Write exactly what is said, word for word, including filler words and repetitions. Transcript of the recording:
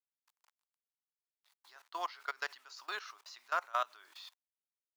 Я тоже, когда тебя слышу, всегда радуюсь.